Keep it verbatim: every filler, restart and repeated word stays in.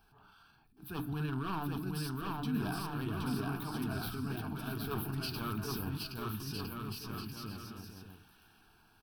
It's like when in Rome, like when in Rome, do that. Right? Do that a couple times. Do that a couple times. Reach down and say, reach down and say, reach down and say.